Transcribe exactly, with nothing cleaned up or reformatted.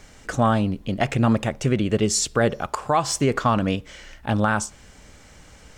decline in economic activity that is spread across the economy and lasts